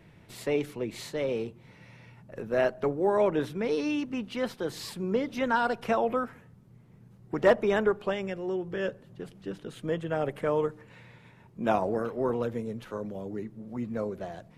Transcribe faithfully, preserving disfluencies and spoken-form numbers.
safely say that the world is maybe just a smidgen out of kilter? Would that be underplaying it a little bit? Just just a smidgen out of kilter? No, we're we're living in turmoil. We we know that.